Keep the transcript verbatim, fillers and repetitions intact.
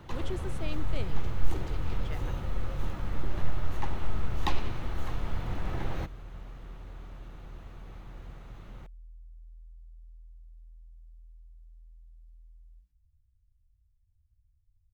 which is the same thing, continued Jack.